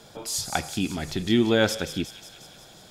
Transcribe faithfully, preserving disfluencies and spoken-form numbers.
I keep my to-do list. I keep